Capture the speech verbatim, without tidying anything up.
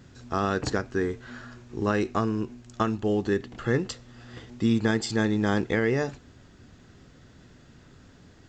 Uh, it's got the light un unbolded print, the nineteen ninety-nine area,